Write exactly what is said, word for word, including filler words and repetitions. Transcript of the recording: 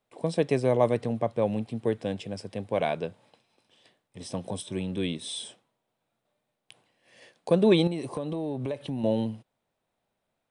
com certeza ela vai ter um papel muito importante nessa temporada. Eles estão construindo isso. Quando o, In- quando o Black Moon